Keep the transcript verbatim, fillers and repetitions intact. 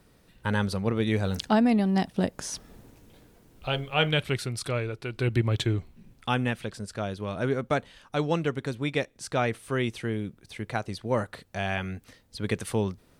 and Amazon. What about you, Helen? I'm only on Netflix. I'm I'm Netflix and Sky. That there'd be my two. I'm Netflix and Sky as well. I, but I wonder, because we get Sky free through through Kathy's work, um, so we get the full